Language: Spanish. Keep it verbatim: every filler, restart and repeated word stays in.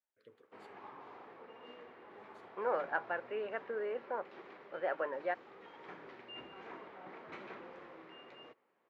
No, aparte deja tú de eso. O sea, bueno, ya